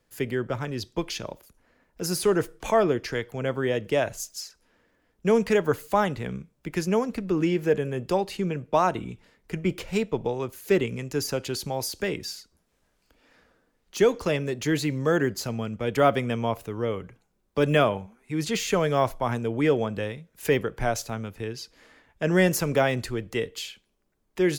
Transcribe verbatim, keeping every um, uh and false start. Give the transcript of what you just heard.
figure behind his bookshelf, as a sort of parlor trick whenever he had guests. No one could ever find him, because no one could believe that an adult human body could be capable of fitting into such a small space. Joe claimed that Jersey murdered someone by driving them off the road. But no, he was just showing off behind the wheel one day, favorite pastime of his, and ran some guy into a ditch. There's